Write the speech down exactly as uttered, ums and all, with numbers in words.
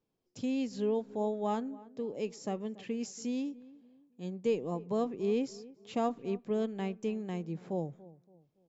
T zero four one two eight seven three C and date of birth is twelve April nineteen ninety four